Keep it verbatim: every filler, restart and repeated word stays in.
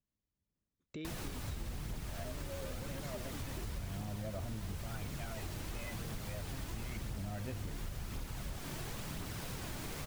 T. Now we have one hundred five counties in Kansas. We have sixty-eight in our district.